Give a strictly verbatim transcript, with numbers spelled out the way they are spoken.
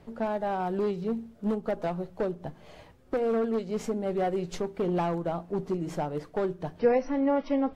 Cara, Luigi nunca trajo escolta, pero Luigi sí me había dicho que Laura utilizaba escolta. Yo esa noche no